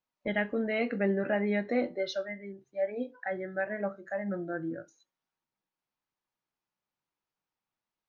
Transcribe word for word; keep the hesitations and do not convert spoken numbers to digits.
Erakundeek beldurra diote desobeditzeari haien barne logikaren ondorioz.